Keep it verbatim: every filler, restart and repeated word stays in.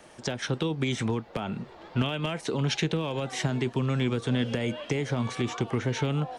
চারশত বিশ ভোট পান। নয় মার্চ অনুষ্ঠিত অবাধ শান্তিপূর্ণ নির্বাচনের দায়িত্বে সংশ্লিষ্ট প্রশাসন